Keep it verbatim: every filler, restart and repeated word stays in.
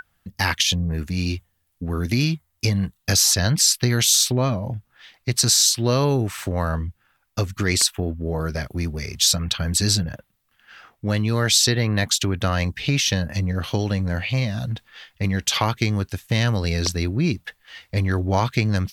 action movie worthy in a sense. They are slow. It's a slow form of graceful war that we wage sometimes, isn't it? When you're sitting next to a dying patient and you're holding their hand and you're talking with the family as they weep and you're walking them